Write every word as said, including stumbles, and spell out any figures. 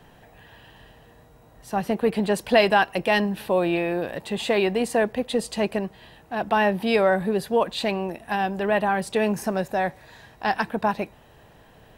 So I think we can just play that again for you to show you. These are pictures taken uh, by a viewer who was watching um, the Red Arrows doing some of their uh, acrobatic